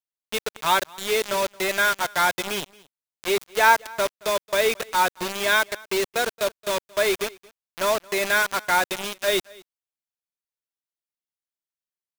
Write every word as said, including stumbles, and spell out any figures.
भारतीय नौसेना अकादमी एशियाक सबसँ पैघ आ दुनियाक तेसर सबसँ पैघ नौसेना अकादमी अछि।